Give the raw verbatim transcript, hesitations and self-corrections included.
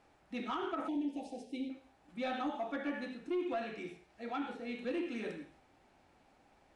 The non-performance of such thing, we are now puppeted with three qualities. I want to say it very clearly.